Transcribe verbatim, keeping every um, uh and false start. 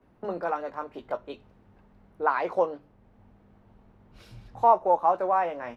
มึงกำลังจะทำผิดกับอีกหลายคนครอบครัวเขาจะว่ายังไง